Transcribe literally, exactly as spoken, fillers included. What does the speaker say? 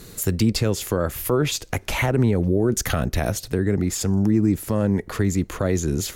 It's the details for our first Academy Awards contest. There are going to be some really fun, crazy prizes